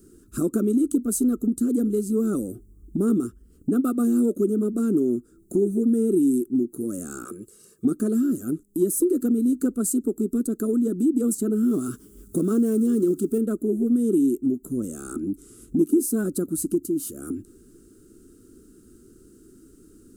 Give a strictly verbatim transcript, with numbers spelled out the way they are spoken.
haukamiliki pasina kumtaja mlezi wao, mama na baba yao kwenye mabano, Kuhumeri Mukoya. Makala haya yasingekamilika pasipo kuipata kauli ya bibi ya wasichana hawa, kwa maana ya nyanya ukipenda Kuhumeri Mukoya. Ni kisa cha kusikitisha.